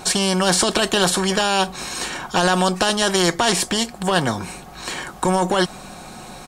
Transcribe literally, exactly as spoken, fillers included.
si no es otra que la subida a la montaña de Pikes Peak. Bueno, como cual